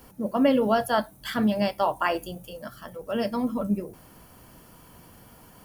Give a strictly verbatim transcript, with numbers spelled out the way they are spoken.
หนูก็ไม่รู้ว่าจะทำยังไงต่อไปจริง ๆ อะค่ะ หนูก็เลยต้องทนอยู่